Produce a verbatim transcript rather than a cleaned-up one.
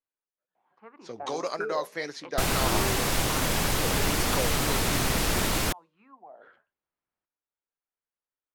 So go to underdog fantasy dot com. How you work.